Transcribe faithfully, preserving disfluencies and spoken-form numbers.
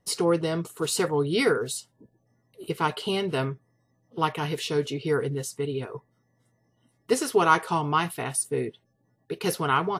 store them for several years if I can them like I have showed you here in this video. This is what I call my fast food, because when I want